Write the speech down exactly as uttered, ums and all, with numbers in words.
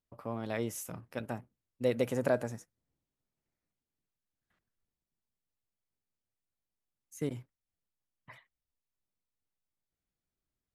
¿Cómo me la he visto? ¿Qué onda? ¿De, de qué se trata eso? Sí.